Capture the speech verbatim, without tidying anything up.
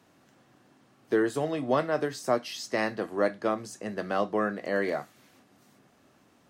There is only one other such stand of red gums in the Melbourne area.